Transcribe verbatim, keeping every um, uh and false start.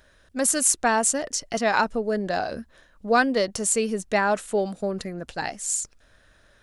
Missus Sparsit, at her upper window, wondered to see his bowed form haunting the place.